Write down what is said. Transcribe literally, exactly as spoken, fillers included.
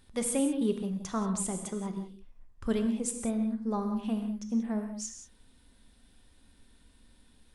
The same evening Tom said to Letty, putting his thin, long hand in hers,